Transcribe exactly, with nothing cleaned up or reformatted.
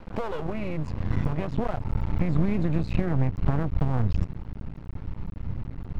full of weeds. Well, guess what? These weeds are just here to make better forests.